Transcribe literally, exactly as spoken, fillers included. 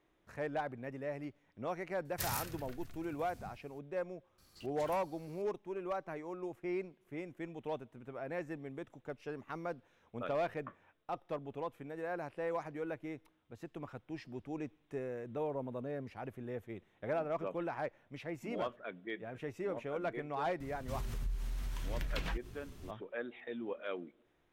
تخيل لاعب النادي الاهلي ان هو كده كده الدافع عنده موجود طول الوقت عشان قدامه ووراه جمهور طول الوقت هيقول له فين فين فين بطولات. انت بتبقى نازل من بيتكم كابتن شادي محمد وانت طيب. واخد اكتر بطولات في النادي الاهلي، هتلاقي واحد يقول لك ايه بس انتوا ما خدتوش بطوله الدوره الرمضانيه مش عارف اللي هي فين يا جدع، انا واخد كل حاجه. مش هيسيبك يعني مش هيسيبك مش هيقول لك انه عادي يعني واحده. موافقك جدا. وسؤال حلو قوي.